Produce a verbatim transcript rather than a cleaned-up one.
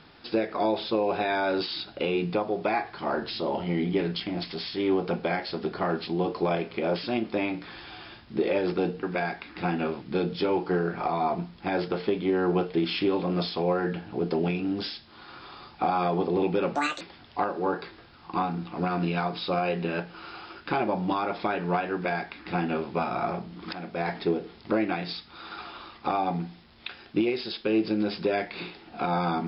This deck also has a double back card, so here you get a chance to see what the backs of the cards look like. Uh, same thing as the back, kind of. The Joker um, has the figure with the shield and the sword with the wings, uh, with a little bit of black artwork on around the outside. Uh, kind of a modified rider back kind of uh, kind of back to it. Very nice. Um, the Ace of Spades in this deck. Um,